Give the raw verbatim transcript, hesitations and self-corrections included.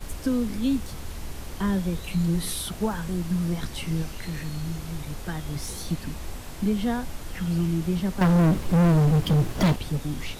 historique avec une soirée d'ouverture que je n'oublierai pas de sitôt. Déjà, je vous en ai déjà parlé avec un tapis rouge.